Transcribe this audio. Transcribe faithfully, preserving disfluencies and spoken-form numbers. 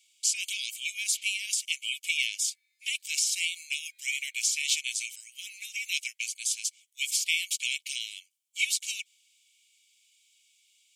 Set off U S P S and U P S. Make the same no-brainer decision as over one million other businesses with Stamps dot com. Use code